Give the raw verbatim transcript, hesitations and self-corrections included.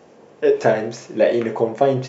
at times like in a confined